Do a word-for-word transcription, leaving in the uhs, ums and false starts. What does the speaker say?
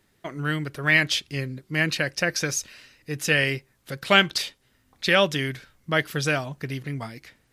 Mountain Room at the ranch in Manchac, Texas. It's a verklempt jail dude, Mike Frizzell. Good evening, Mike.